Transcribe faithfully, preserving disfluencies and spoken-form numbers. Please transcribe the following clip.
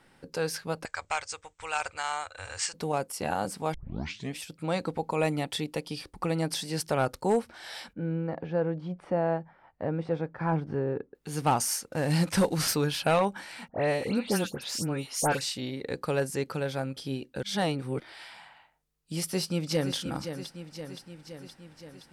To jest chyba taka bardzo popularna e, sytuacja, zwłaszcza wśród mojego pokolenia, czyli takich pokolenia trzydziestolatków, m, że rodzice, e, myślę, że każdy z was e, to usłyszał. E, myślę, że też moi starsi koledzy i koleżanki, że jesteś niewdzięczna. Jesteś niewdzięczna.